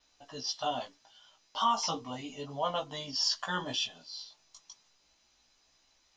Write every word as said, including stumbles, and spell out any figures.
at this time, possibly in one of these skirmishes.